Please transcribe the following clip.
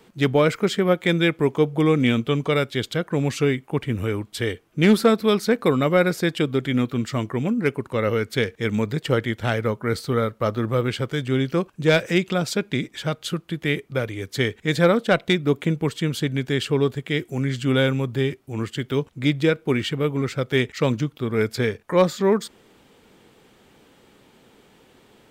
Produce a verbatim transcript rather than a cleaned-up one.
যে বয়স্ক সেবা কেন্দ্রের প্রকোপগুলো নিয়ন্ত্রণ করার চেষ্টা ক্রমশই কঠিন হয়ে উঠছে। নিউ সাউথ ওয়েলসে করোনা ভাইরাসের চোদ্দটি নতুন সংক্রমণ রেকর্ড করা হয়েছে। এর মধ্যে ছয়টি থাই রক রেস্তোরাঁর প্রাদুর্ভাবের সাথে জড়িত, যা এই ক্লাস্টারটি সাতষট্টিতে দাঁড়িয়েছে। এছাড়াও চারটি দক্ষিণ পশ্চিম সিডনিতে ষোলো থেকে উনিশ জুলাইয়ের মধ্যে অনুষ্ঠিত গির্জার পরিষেবাগুলোর সাথে সংযুক্ত রয়েছে। ক্রসরোডস